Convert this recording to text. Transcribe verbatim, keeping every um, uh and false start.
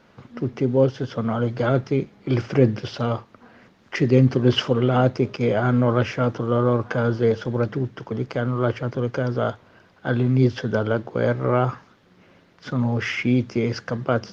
Tutti i vostri sono legati, il freddo sta uccidendo gli sfollati che hanno lasciato le loro case, soprattutto quelli che hanno lasciato le case all'inizio della guerra, sono usciti e scappati